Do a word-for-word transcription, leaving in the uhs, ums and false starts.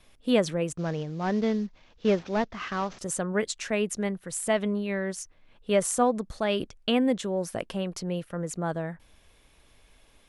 He has raised money in London. He has let the house to some rich tradesmen for seven years. He has sold the plate and the jewels that came to me from his mother.